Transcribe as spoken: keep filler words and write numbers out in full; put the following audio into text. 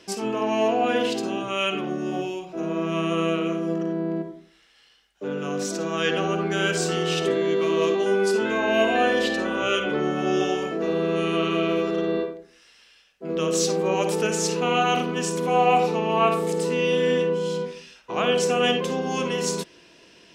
leuchten, o Herr. Lass dein Angesicht über uns leuchten, o Herr. Das Wort des Herrn ist wahrhaftig, all sein Tun ist